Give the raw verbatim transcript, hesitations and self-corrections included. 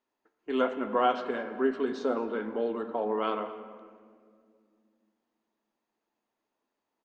He left Nebraska and briefly settled in Boulder, Colorado.